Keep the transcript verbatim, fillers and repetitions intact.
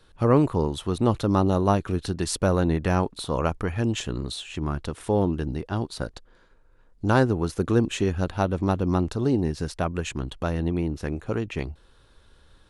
Her uncle's was not a manner likely to dispel any doubts or apprehensions she might have formed in the outset. Neither was the glimpse she had had of Madame Mantalini's establishment by any means encouraging.